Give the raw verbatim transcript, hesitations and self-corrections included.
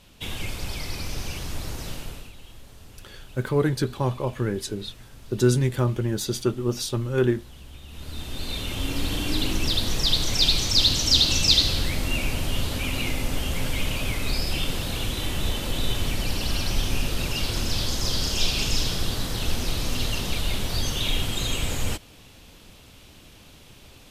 According to park operators, the Disney company assisted with some early